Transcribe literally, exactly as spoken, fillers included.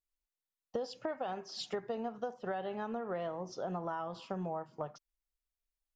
This prevents stripping of the threading on the rails and allows for more flexibility.